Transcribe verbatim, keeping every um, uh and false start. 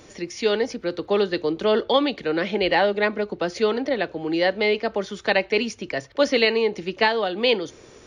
restricciones y protocolos de control, Omicron ha generado gran preocupación entre la comunidad médica por sus características, pues se le han identificado al menos